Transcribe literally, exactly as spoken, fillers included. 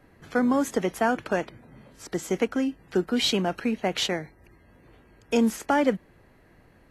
for most of its output, specifically Fukushima Prefecture. In spite of